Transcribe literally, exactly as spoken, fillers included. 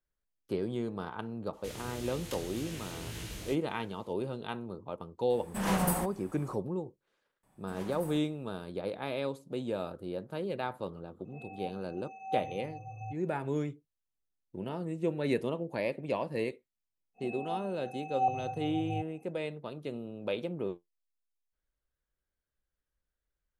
Kiểu như mà anh gọi ai lớn tuổi mà ý là ai nhỏ tuổi hơn anh mà gọi bằng cô, bằng khó chịu kinh khủng luôn. Mà giáo viên mà dạy ai eo bây giờ thì anh thấy là đa phần là cũng thuộc dạng là lớp trẻ dưới ba mươi. Tụi nó nói chung bây giờ tụi nó cũng khỏe, cũng giỏi thiệt. Thì tụi nó là chỉ cần là thi cái bên khoảng chừng bảy chấm rưỡi